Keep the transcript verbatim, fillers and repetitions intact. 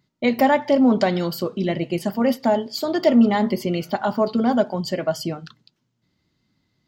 El carácter montañoso y la riqueza forestal son determinantes en esta afortunada conservación.